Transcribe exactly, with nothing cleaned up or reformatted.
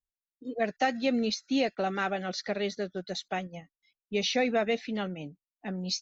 Llibertat i amnistia clamaven als carrers de tot Espanya, i això hi va haver finalment: amnistia.